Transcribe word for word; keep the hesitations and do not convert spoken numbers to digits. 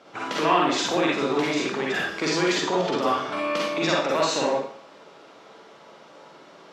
plaanis koolitada tugiisikuid, kes võiksid kohtuda isata kasvanud